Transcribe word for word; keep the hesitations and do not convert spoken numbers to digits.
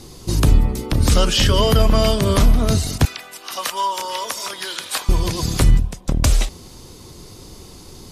سرشارم از هوای تو.